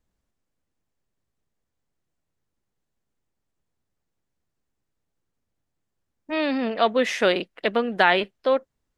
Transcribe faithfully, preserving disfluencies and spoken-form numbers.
হুম হুম, অবশ্যই। এবং দায়িত্ব